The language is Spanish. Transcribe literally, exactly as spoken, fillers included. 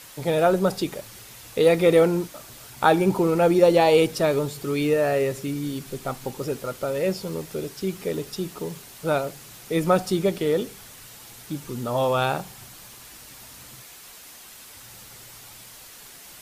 En general es más chica. Ella quería un, alguien con una vida ya hecha, construida y así, pues tampoco se trata de eso, ¿no? Tú eres chica, él es chico. O sea, es más chica que él y pues no va.